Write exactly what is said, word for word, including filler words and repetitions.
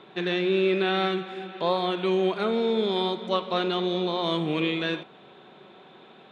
إلينا قالوا أنطقنا الله الذي